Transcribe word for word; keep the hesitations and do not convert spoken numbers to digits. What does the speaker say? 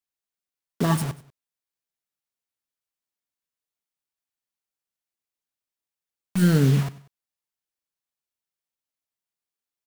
맞아. 음.